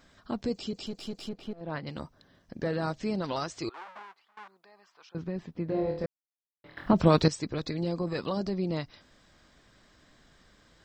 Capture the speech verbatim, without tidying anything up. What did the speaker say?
a pet hiljada je ranjeno. Gaddafi je na vlasti u hiljadu devetsto šezdeset devete. a protesti protiv njegove vladavine